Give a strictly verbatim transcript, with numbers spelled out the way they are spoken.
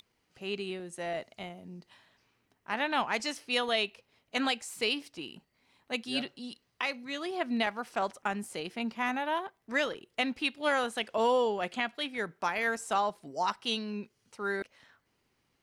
pay to use it. And I don't know. I just feel like, and like safety, like yeah. you, you, I really have never felt unsafe in Canada, really. And people are just like, oh, I can't believe you're by yourself walking through.